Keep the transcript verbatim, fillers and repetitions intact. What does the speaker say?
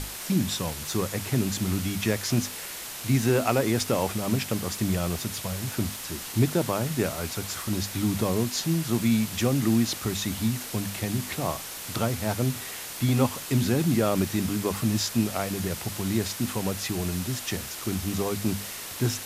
Theme-Song zur Erkennungsmelodie Jacksons. Diese allererste Aufnahme stammt aus dem Jahr neunzehnhundertzweiundfünfzig. Mit dabei der Altsaxophonist Lou Donaldson sowie John Lewis, Percy Heath und Kenny Clarke. Drei Herren, die noch im selben Jahr mit den Vibraphonisten eine der populärsten Formationen des Jazz gründen sollten. Das